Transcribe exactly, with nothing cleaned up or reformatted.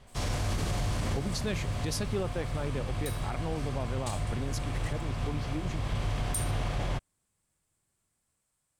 Po víc než deseti letech najde opět Arnoldova vila v brněnských Černých polích využití.